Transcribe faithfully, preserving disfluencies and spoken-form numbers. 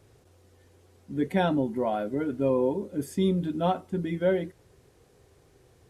The camel-driver, though, seemed not to be very